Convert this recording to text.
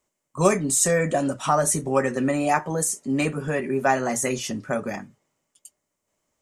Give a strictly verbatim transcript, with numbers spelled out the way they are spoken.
Gordon served on the policy board of the Minneapolis Neighborhood Revitalization Program.